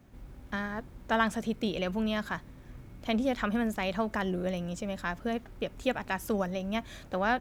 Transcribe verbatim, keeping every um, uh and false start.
ตารางสถิติอะไรพวกนี้ค่ะแทนที่จะทำให้มันไซส์เท่ากันหรืออะไรอย่างงี้ใช่ไหมคะเพื่อเปรียบเทียบอัตราส่วนอะไรเงี้ยแต่ว่า